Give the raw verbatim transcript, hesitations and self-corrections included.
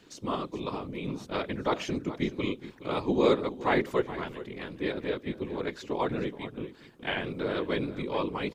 Ismailullah means uh, introduction to people uh, who are a pride for humanity, and they are, they are people who are extraordinary people. And uh, when the Almighty